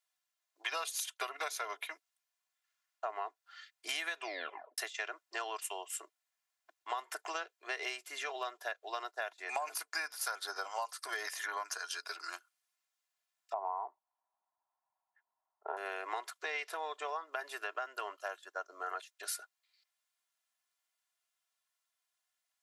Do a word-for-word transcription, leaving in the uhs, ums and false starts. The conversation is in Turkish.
Bir daha şıkları bir daha say bakayım. Tamam. İyi ve doğru seçerim. Ne olursa olsun. Mantıklı ve eğitici olan te- olanı tercih ederim. Mantıklıyı tercih ederim. Mantıklı ve eğitici olanı tercih ederim ya. Tamam. Ee, mantıklı ve eğitim olucu olan bence de ben de onu tercih ederdim ben açıkçası.